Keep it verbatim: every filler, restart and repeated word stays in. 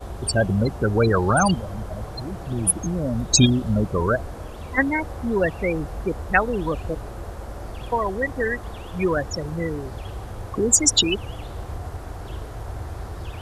which had to make their way around them as troops moved in to make a wreck. And that's U S A's Skip Kelly report. For Winters, U S A News. This is Chief.